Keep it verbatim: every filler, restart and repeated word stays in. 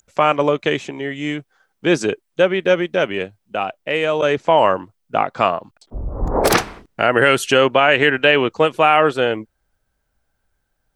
Find a location near you. Visit w w w dot a l a farm dot com. I'm your host, Joe Byatt, here today with Clint Flowers and